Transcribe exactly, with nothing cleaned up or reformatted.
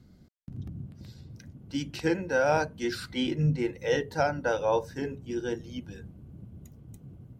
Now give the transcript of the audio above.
Die Kinder gestehen den Eltern daraufhin ihre Liebe.